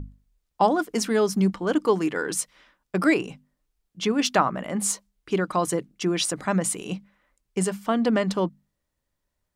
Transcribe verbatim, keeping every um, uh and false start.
All of Israel's new political leaders agree. Jewish dominance, Peter calls it Jewish supremacy, is a fundamental